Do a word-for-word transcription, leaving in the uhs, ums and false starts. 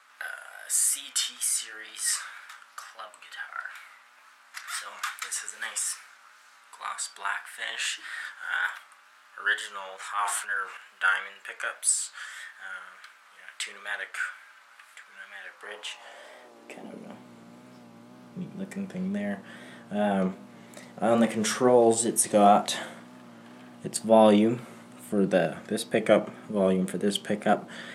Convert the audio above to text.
uh, C T series club guitar. So this is a nice gloss black finish. Uh, original Hofner diamond pickups. Uh, you know, two pneumatic, two pneumatic bridge. Kind of a neat looking thing there. Um, on the controls, it's got its volume for the this pickup, volume for this pickup.